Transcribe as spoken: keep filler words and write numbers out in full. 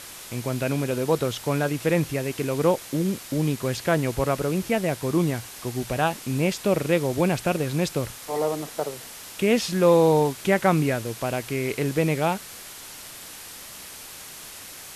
En cuanto a número de votos, con la diferencia de que logró un único escaño por la provincia de A Coruña, que ocupará Néstor Rego. Buenas tardes, Néstor. Hola, buenas tardes. ¿Qué es lo que ha cambiado para que el B N G